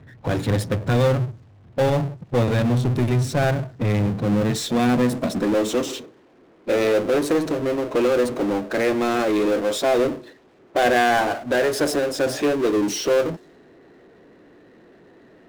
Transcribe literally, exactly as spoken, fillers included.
cualquier espectador, o podemos utilizar eh, colores suaves, pastelosos. Eh, pueden ser estos mismos colores como crema y el rosado, para dar esa sensación de dulzor